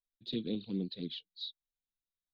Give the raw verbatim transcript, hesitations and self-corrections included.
implementations